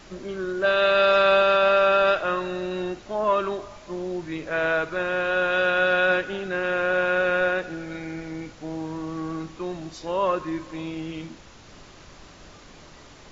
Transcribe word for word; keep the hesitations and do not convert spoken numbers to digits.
إلا أن قالوا ائتوا بآبائنا إن كنتم صادقين